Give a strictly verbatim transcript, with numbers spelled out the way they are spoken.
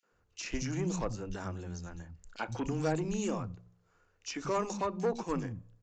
چجوری میخواد زنده حمله بزنه؟ از کدوم وری میاد؟ چی کار میخواد بکنه؟